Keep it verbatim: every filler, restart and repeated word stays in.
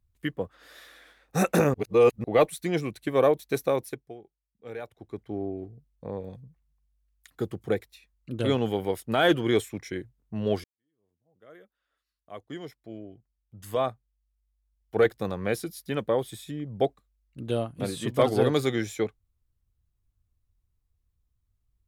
пипа. Да, когато стигнеш до такива работи, те стават все по-рядко като, а, като проекти. Да. Примерно в, в най-добрия случай, може в България, ако имаш по два проекта на месец, ти направил си си бог. Да. Нали? И, и това за... говорим за режисьор.